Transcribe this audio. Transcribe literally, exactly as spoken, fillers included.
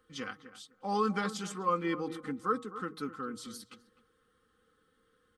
hijackers. All investors were unable to convert their cryptocurrencies to